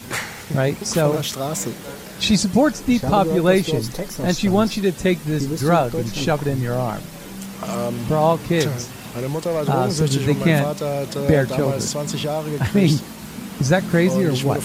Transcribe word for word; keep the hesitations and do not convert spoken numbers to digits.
right? So she supports depopulation, and she wants you to take this drug and shove it in your arm for all kids, uh, so that they can't bear children. I mean, is that crazy or what?